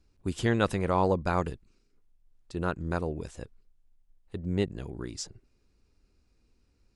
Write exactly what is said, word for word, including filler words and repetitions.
We care nothing at all about it. Do not meddle with it. Admit no reason.